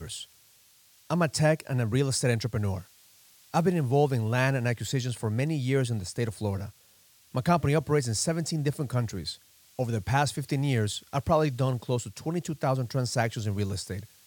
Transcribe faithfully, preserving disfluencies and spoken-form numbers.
I'm a tech and a real estate entrepreneur. I've been involved in land and acquisitions for many years in the state of Florida. My company operates in seventeen different countries. Over the past fifteen years, I've probably done close to twenty-two thousand transactions in real estate,